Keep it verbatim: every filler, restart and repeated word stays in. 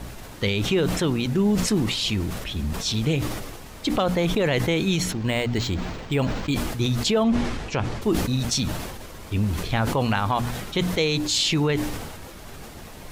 地叶作为女子受聘之礼，这包地叶内底意思呢，就是用一而终，绝不依止。因为听讲啦吼，这地树的